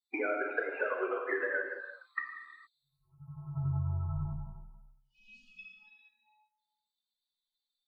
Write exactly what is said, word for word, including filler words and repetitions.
Beyond the space shuttle, we hope you're there.